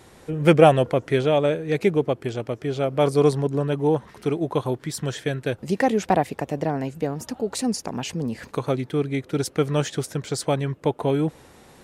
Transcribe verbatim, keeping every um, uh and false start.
Wybrano papieża, ale jakiego papieża? Papieża bardzo rozmodlonego, który ukochał Pismo Święte. Wikariusz parafii katedralnej w Białymstoku, ksiądz Tomasz Mnich. Kocha liturgię, który z pewnością z tym przesłaniem pokoju